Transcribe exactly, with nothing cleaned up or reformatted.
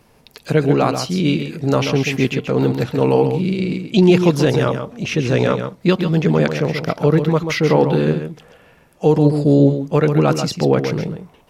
regulacji w naszym świecie pełnym technologii i niechodzenia i siedzenia. I o tym będzie moja książka, o rytmach przyrody, o ruchu, o regulacji społecznej.